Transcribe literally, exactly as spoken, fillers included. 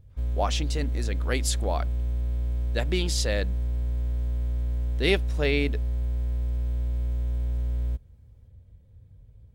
Washington is a great squad. That being said, they have played